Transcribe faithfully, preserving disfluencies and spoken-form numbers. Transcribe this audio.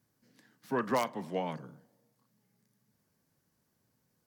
for a drop of water.